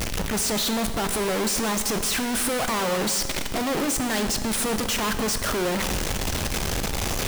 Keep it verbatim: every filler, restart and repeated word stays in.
The procession of buffaloes lasted three full hours, and it was night before the track was clear.